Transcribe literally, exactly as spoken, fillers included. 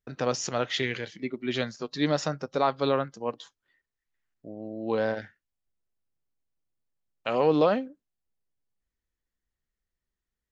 انت بس مالكش غير في ليج اوف ليجندز. قلت لي مثلا انت بتلعب فالورانت برضه. و اه والله.